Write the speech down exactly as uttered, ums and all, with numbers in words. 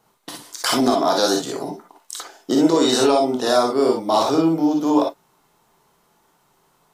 강남 아자드죠. 인도 이슬람 대학의 마흐무드